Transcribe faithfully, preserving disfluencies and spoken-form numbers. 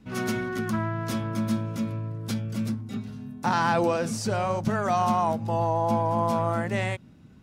I was sober all morning.